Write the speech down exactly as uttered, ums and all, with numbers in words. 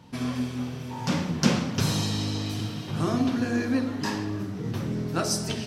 Am Leben, lass dich